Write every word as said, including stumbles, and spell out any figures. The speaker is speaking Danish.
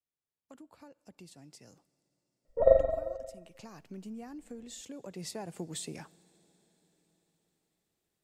Og du er kold og desorienteret. Du prøver at tænke klart, men din hjerne føles sløv, og det er svært at fokusere.